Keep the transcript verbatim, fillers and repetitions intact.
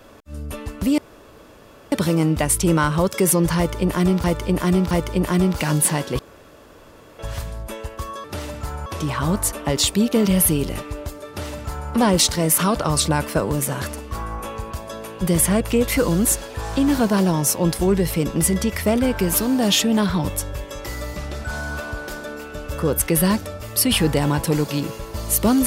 Wir bringen das Thema Hautgesundheit in einen in einen in einen ganzheitlichen. Die Haut als Spiegel der Seele. Weil Stress Hautausschlag verursacht. Deshalb gilt für uns, innere Balance und Wohlbefinden sind die Quelle gesunder, schöner Haut. Kurz gesagt, Psychodermatologie. Sponsor